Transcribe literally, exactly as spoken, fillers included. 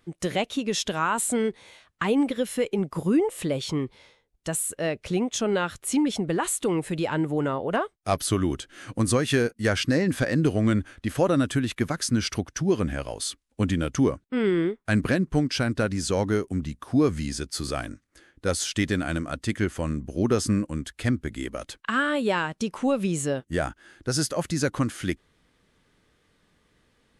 Dreckige Straßen, Eingriffe in Grünflächen. Das äh, klingt schon nach ziemlichen Belastungen für die Anwohner, oder? Absolut. Und solche, ja, schnellen Veränderungen, die fordern natürlich gewachsene Strukturen heraus. Und die Natur. Mhm. Ein Brennpunkt scheint da die Sorge um die Kurwiese zu sein. Das steht in einem Artikel von Brodersen und Kempe-Gebert. Ah ja, die Kurwiese. Ja, das ist oft dieser Konflikt.